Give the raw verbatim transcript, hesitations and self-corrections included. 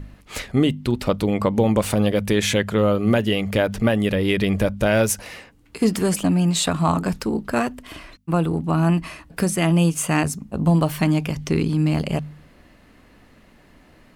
Mit tudhatunk a bombafenyegetésekről, megyénket mennyire érintette ez? Üdvözlöm én is a hallgatókat. Valóban közel négyszáz bombafenyegető e-mail ért